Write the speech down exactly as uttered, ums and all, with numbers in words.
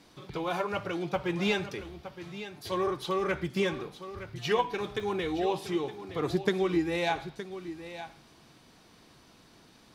Te voy a dejar una pregunta pendiente, solo, solo repitiendo. Yo que no tengo negocio, pero sí tengo la idea.